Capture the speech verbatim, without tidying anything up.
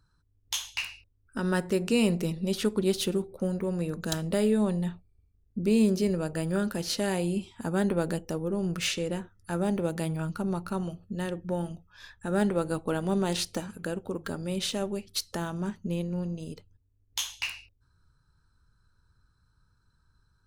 Amate g'ente n'ekyokurya ekirikukundwa omu Uganda yoona. Bingi nibaganywa nka chai, abandi bagatabura omu bushera, abandi baganywa nk'amakamu na rubongo, abandi bagakoramu amajuta agarikurugamu enshabwe, kitaama n'enuuniira.